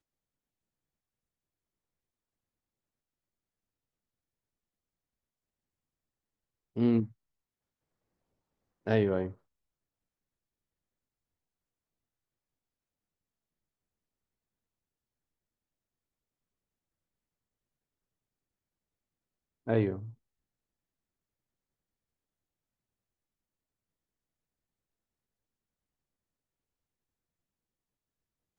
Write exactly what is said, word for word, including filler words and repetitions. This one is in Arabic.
امم. ايوه ايوه. ايوه.